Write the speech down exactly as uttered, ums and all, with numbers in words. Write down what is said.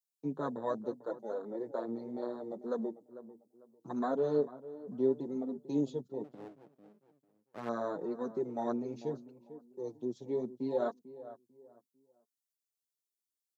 इनका बहुत दिक्कत है मेरी टाइमिंग में मतलब हमारे ड्यूटी में मतलब तीन शिफ्ट होती है। हाँ, एक होती है मॉर्निंग शिफ्ट, तो दूसरी होती है